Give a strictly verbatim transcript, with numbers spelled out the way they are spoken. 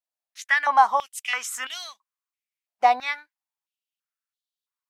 下の魔法使いスルー。だにゃん。